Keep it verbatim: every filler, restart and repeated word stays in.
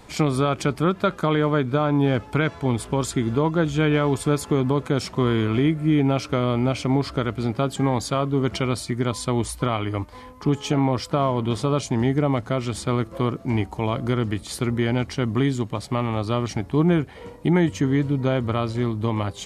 za četvrtak, ali ovaj dan je prepun sportskih događaja. U Svetskoj odbojkaškoj ligi naša, naša muška reprezentacija u Novom Sadu večeras igra sa Australijom. Čućemo šta o dosadašnjim igrama kaže selektor Nikola Grbić. Srbija je inače blizu plasmana na završni turnir, imajući u vidu da je Brazil domaćin.